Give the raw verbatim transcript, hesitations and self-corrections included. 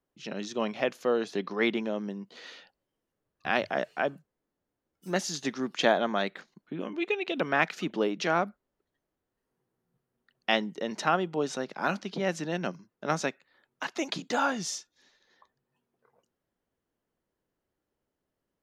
you know, he's going head first. They're grading him, and I I, I messaged the group chat, and I'm like, are we going to get a McAfee Blade job? And and Tommy Boy's like, I don't think he has it in him. And I was like, I think he does.